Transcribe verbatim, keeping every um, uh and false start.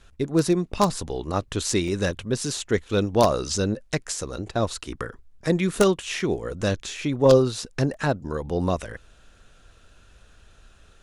It was impossible not to see that Missus Strickland was an excellent housekeeper, and you felt sure that she was an admirable mother.